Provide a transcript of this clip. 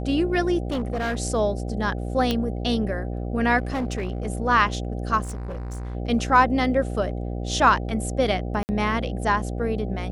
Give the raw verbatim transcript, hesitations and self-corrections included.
Do you really think that our souls do not flame with anger when our country is lashed with cossack whips and trodden underfoot, shot and spit at by mad, exasperated men?